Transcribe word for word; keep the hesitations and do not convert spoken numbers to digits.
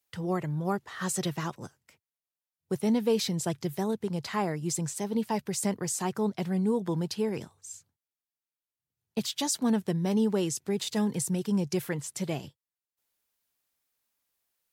toward a more positive outlook. With innovations like developing a tire using seventy-five percent recycled and renewable materials. It's just one of the many ways Bridgestone is making a difference today.